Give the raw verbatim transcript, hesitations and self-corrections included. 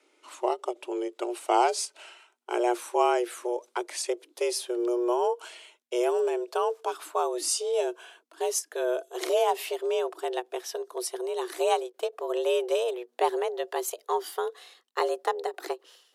Parfois, quand on est en face, à la fois, il faut accepter ce moment et en même temps, parfois aussi, euh, presque réaffirmer auprès de la personne concernée la réalité pour l'aider et lui permettre de passer enfin à l'étape d'après.